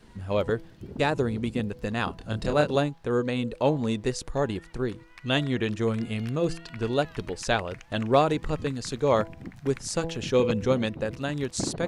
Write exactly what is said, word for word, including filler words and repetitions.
However, the gathering began to thin out, until at length there remained only this party of three. Lanyard enjoying a most delectable salad, and Roddy puffing a cigar with such a show of enjoyment that Lanyard suspected